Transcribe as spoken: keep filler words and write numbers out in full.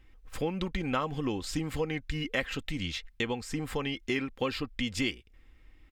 Phone দুটির নাম হল সিম্ফনি টি একশো তিরিশ এবং সিম্ফনি এল পঁয়ষট্টি জে।